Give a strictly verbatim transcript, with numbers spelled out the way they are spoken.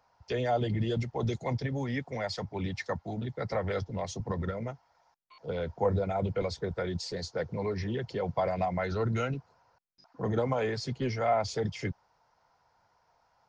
tenho a alegria de poder contribuir com essa política pública através do nosso programa, é, coordenado pela Secretaria de Ciência e Tecnologia, que é o Paraná Mais Orgânico. Programa esse que já certificou